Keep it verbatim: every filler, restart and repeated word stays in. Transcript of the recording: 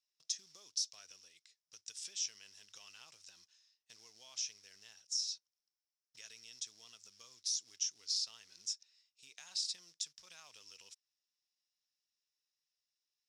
two boats by the lake, but the fishermen had gone out of them and were washing their nets. Getting into one of the boats, which was Simon's, he asked him to put out a little.